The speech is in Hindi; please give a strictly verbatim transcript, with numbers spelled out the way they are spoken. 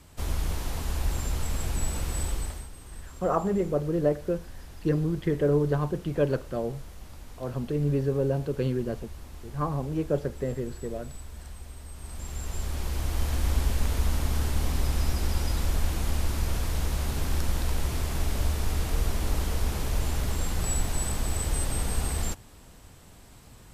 और आपने भी एक बात बोली लाइक कि मूवी थिएटर हो जहाँ पे टिकट लगता हो, और हम तो इनविजिबल हैं, हम तो कहीं भी जा सकते हैं। हाँ हम ये कर सकते हैं फिर उसके बाद।